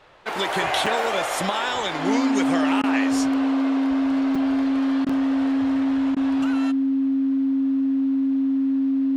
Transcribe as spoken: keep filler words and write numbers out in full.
Can kill with a smile and wound with her eyes.